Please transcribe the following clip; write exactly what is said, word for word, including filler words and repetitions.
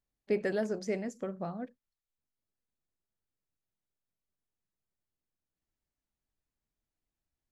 ¿Repites las opciones, por favor?